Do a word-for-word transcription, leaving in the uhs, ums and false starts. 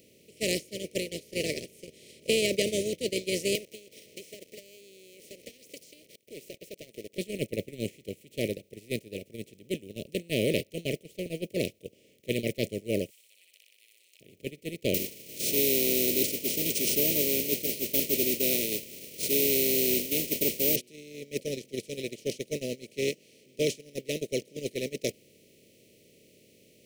interessano per i nostri ragazzi. E abbiamo avuto degli esempi di fair play fantastici. Questa è stata anche l'occasione per la prima uscita ufficiale da presidente della provincia di Belluno del neoeletto Marco Staunovo Polacco, che ha rimarcato il ruolo per i territori. Se le istituzioni ci sono e mettono sul campo delle idee, se gli enti preposti mettono a disposizione le risorse economiche, poi se non abbiamo qualcuno che le metta